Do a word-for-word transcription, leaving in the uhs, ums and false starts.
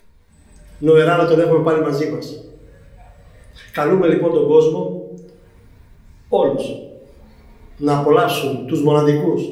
Νοεράλα τον έχουμε πάλι μαζί μας. Καλούμε λοιπόν τον κόσμο, όλους, να απολαύσουν τους μοναδικούς,